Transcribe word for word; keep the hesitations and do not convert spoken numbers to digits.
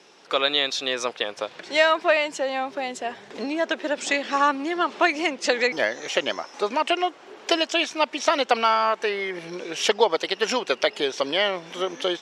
Ale nie wiem, czy nie jest zamknięte. Nie mam pojęcia, nie mam pojęcia. Ja dopiero przyjechałam, nie mam pojęcia. Nie, jeszcze nie ma. To znaczy, no tyle, co jest napisane tam na tej szczegółowe, takie te żółte, takie są, nie? Co jest